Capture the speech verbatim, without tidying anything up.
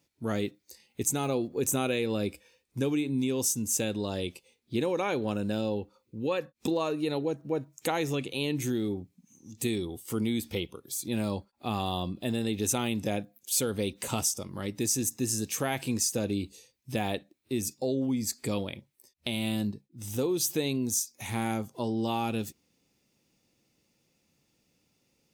right? It's not a, it's not a like, nobody at Nielsen said like, you know what I want to know? What blood, you know, what, what guys like Andrew do for newspapers, you know, um, and then they designed that survey custom, right? This is, this is a tracking study that is always going. And those things have a lot of